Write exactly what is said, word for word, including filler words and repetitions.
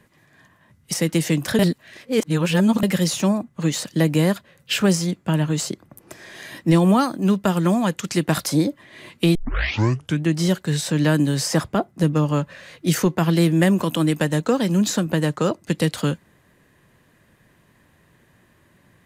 Et ça a été fait une très et jamais l'agression russe, la guerre choisie par la Russie. Néanmoins, nous parlons à toutes les parties et de dire que cela ne sert pas. D'abord, euh, il faut parler même quand on n'est pas d'accord et nous ne sommes pas d'accord. Peut-être